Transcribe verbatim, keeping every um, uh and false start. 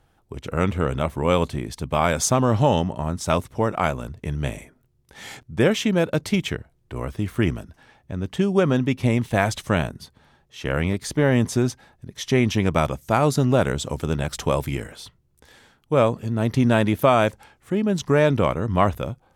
which earned her enough royalties to buy a summer home on Southport Island in Maine. There she met a teacher, Dorothy Freeman, and the two women became fast friends, sharing experiences and exchanging about a thousand letters over the next twelve years. Well, in nineteen ninety-five, Freeman's granddaughter, Martha,